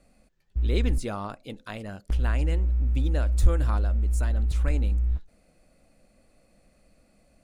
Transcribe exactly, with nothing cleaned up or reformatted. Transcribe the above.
Lebensjahr in einer kleinen Wiener Turnhalle mit seinem Training.